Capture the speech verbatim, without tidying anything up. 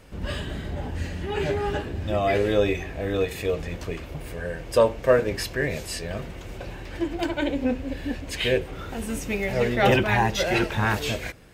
No, I really, I really feel deeply for her. It's all part of the experience, you know? It's good. As his fingers are crossed. Get a patch, get a patch.